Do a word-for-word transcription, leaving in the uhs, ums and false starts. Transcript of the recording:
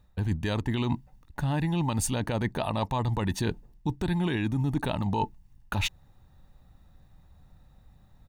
വിദ്യാർത്ഥികളും കാര്യങ്ങൾ മനസ്സിലാക്കാതെ കാണാപ്പാഠം പഠിച്ച് ഉത്തരങ്ങൾ എഴുതുന്നത് കാണുമ്പോ കഷ്ട